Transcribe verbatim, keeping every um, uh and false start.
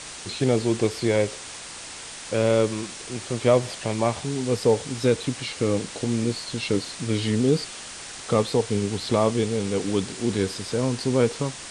in China so, dass sie halt ähm, einen Fünfjahresplan machen, was auch sehr typisch für ein kommunistisches Regime ist. Gab es auch in Jugoslawien, in der U- UdSSR und so weiter.